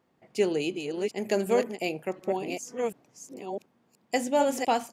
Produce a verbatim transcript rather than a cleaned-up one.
delete and convert anchor points, as well as path